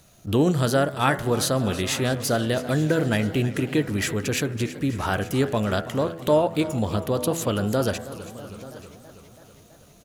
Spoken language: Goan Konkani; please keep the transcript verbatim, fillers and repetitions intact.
दोन हजार आठ वर्सा मलेशियांत जाल्ल्या अंडर नायन्टीन क्रिकेट विश्वचषक जिखपी भारतीय पंगडांतलो तो एक म्हत्वाचो फलंदाज आशिल्लो.